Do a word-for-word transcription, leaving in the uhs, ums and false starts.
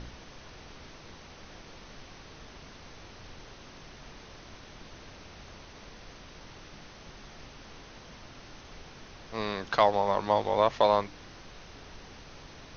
Hmm, kalmalar malmalar falan.